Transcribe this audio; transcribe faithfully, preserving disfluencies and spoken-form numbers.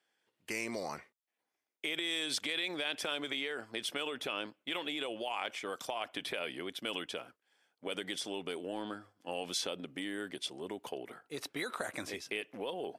game on. It is getting that time of the year. It's Miller time. You don't need a watch or a clock to tell you. It's Miller time. Weather gets a little bit warmer. All of a sudden, the beer gets a little colder. It's beer cracking season. It, it whoa.